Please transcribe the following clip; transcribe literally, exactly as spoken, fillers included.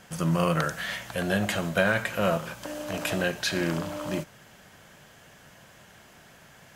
the motor, and then come back up and connect to the